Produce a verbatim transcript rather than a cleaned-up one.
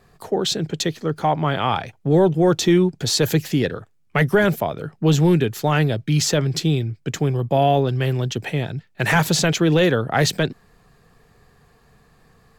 course in particular caught my eye. World War Two Pacific Theater. My grandfather was wounded flying a B seventeen between Rabaul and mainland Japan, and half a century later, I spent